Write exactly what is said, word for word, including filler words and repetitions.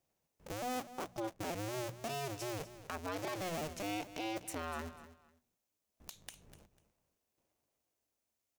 ọkọ̀ pẹ̀lú méjì àbájáde rẹ̀ jẹ́ ẹ̀ta.